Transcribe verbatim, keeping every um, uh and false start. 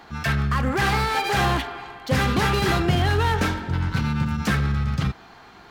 I'd rather just look in the mirror